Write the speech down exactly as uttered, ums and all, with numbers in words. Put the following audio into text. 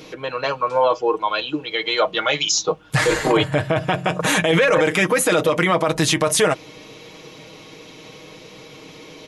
per me non è una nuova forma, ma è l'unica che io abbia mai visto, per cui è vero, perché questa è la tua prima partecipazione.